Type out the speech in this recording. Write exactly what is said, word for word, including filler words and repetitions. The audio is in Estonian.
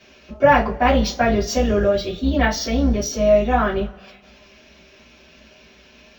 Praegu päris paljud tselluloosi Hiinasse, Indiasse ja Iraani.